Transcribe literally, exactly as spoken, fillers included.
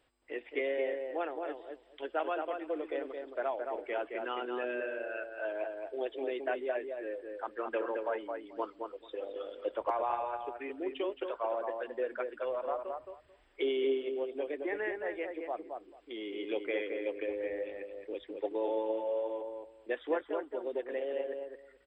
Es que, bueno, es, estaba el partido lo que hemos esperado, porque al final eh, un equipo de Italia es eh, campeón de Europa y, bueno, bueno se, le tocaba sufrir mucho, se tocaba defender casi todo el rato, y pues lo que tiene es que enchufar, y lo que, lo que, pues un poco de suerte, un poco de creer